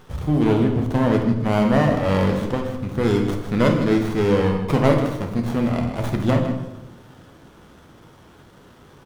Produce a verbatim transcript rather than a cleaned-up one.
Du coup, aujourd'hui, pourtant, avec Mipnahama, euh, je sais pas ce qu'on fait les personnels, mais c'est euh, correct, ça fonctionne assez bien.